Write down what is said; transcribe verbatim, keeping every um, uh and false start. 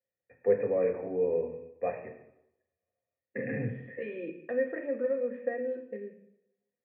Después tomaba el jugo Bagio. Sí, a mí por ejemplo me gusta el, el